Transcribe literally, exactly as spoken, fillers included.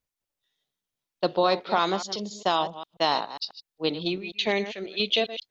The boy promised himself that, when he returned from Egypt,